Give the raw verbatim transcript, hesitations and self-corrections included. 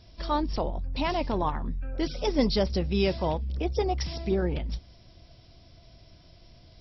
console, panic alarm. This isn't just a vehicle, it's an experience.